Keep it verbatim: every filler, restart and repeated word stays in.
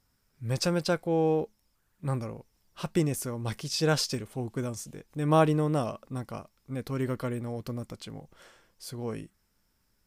めちゃめちゃこうなんだろうハピネスをまき散らしてるフォークダンスで、で周りのななんかね通りがかりの大人たちもすごい